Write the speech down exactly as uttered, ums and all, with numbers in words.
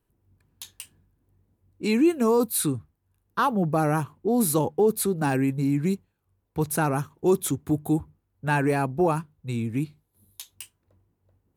iri na otu amụbara ụzọ otu narị na iri pụtara otu puku, narị abụọ na iri.